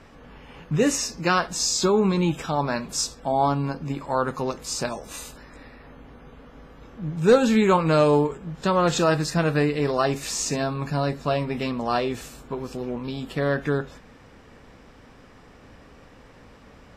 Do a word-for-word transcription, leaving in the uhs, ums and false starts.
This got so many comments on the article itself. Those of you who don't know, Tamagotchi Life is kind of a, a life sim, kind of like playing the game Life, but with a little me character.